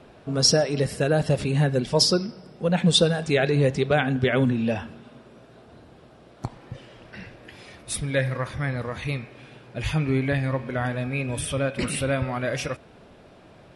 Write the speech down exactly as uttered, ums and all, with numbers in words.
المسائل الثلاثة في هذا الفصل، ونحن سنأتي عليها تباعا بعون الله. بسم الله الرحمن الرحيم. الحمد لله رب العالمين، والصلاة والسلام على أشرف